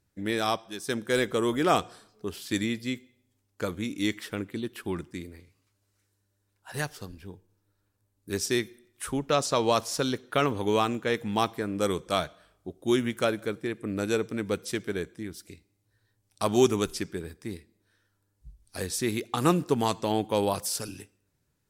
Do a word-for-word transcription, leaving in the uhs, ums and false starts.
में आप जैसे हम कह रहे करोगे ना, तो श्री जी कभी एक क्षण के लिए छोड़ती ही नहीं। अरे आप समझो, जैसे छोटा सा वात्सल्य कण भगवान का एक माँ के अंदर होता है, वो कोई भी कार्य करती है पर नजर अपने बच्चे पे रहती है, उसकी अबोध बच्चे पे रहती है। ऐसे ही अनंत माताओं का वात्सल्य